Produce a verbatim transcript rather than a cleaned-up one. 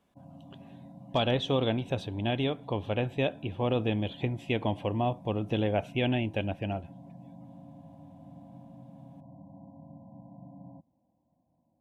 Para eso organiza seminarios, conferencias y foros de emergencia conformados por delegaciones internacionales.